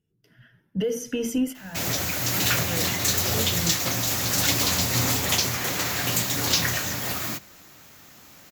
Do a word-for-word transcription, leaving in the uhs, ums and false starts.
This species has